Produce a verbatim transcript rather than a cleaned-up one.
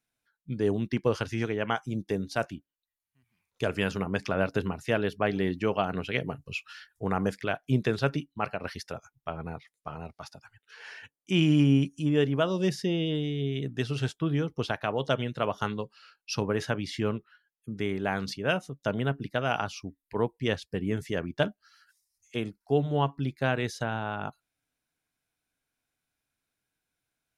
de un tipo de ejercicio que llama Intensati, que al final es una mezcla de artes marciales, baile, yoga, no sé qué. Bueno, pues una mezcla Intensati, marca registrada, para ganar, para ganar pasta también. Y, y derivado de, ese, de esos estudios, pues acabó también trabajando sobre esa visión de la ansiedad, también aplicada a su propia experiencia vital, el cómo aplicar esa